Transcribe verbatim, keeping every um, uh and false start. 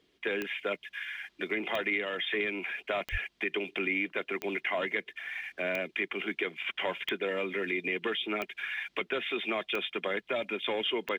is that the Green Party are saying that they don't believe that they're going to target uh, people who give turf to their elderly neighbours and that. But this is not just about that. It's also about